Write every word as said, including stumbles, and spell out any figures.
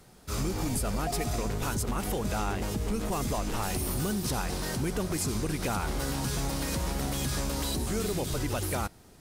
เมื่อคุณสามารถเช็ครถผ่านสมาร์ทโฟนได้เพื่อความปลอดภัยมั่นใจไม่ต้องไปศูนย์บริการด้วยระบบปฏิบัติการ